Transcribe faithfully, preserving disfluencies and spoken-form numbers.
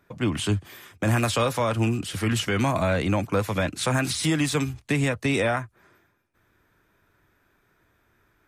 oplevelse. Men han har sørget for, at hun selvfølgelig svømmer og er enormt glad for vand. Så han siger ligesom, det her, det er